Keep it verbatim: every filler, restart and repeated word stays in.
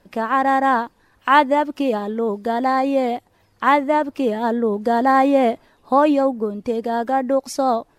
كعررا عذابك اللو قلايه عذابك اللو قلايه هو يوغن تيغا دوقسو